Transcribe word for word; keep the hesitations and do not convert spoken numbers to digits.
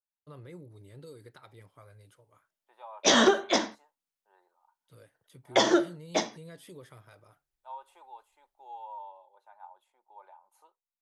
那每五年都有一个大变化的那种吧？这叫新，是这意思吧？对，就比如说，哎，您应该去过上海吧？那我去过，我去过，我想想，我去过两次。